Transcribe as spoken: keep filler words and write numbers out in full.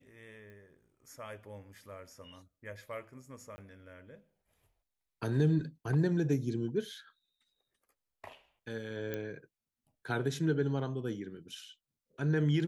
e, sahip olmuşlar sana? Yaş farkınız nasıl annenlerle? Annem annemle de yirmi bir. Ee, Kardeşimle benim aramda da yirmi bir. Annem